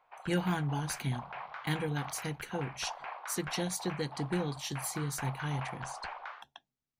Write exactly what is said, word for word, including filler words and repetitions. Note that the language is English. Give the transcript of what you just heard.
Johann Boskamp, Anderlecht's head coach, suggested that De Bilde should see a psychiatrist.